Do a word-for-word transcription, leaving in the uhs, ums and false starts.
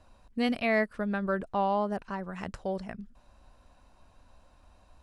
Then Eric remembered all that Ira had told him.